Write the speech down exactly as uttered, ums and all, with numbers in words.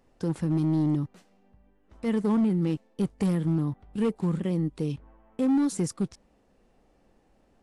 ton femenino. Perdónenme, eterno, recurrente. Hemos escuchado